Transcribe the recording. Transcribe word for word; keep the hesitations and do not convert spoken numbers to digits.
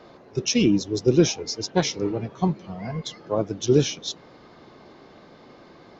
The cheese was delicious, especially when accompanied by the delicious